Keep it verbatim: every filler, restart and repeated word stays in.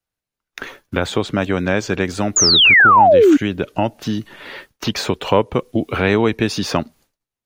La sauce mayonnaise est l'exemple le plus courant des fluides anti-thixotropes ou rhéoépaississants.